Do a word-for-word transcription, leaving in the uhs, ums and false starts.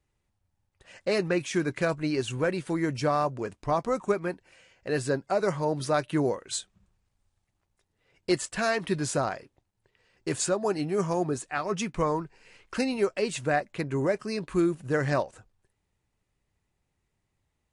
And make sure the company is ready for your job with proper equipment and has done other homes like yours. It's time to decide. If someone in your home is allergy prone, cleaning your H V A C can directly improve their health.